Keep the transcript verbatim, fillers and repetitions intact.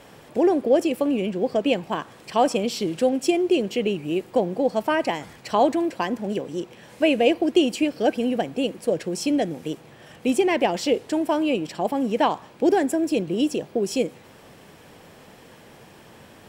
无论国际风云如何变化，朝鲜始终坚定致力于巩固和发展朝中传统友谊，为维护地区和平与稳定做出新的努力。李建代表示，中方愿与朝方一道，不断增进理解互信。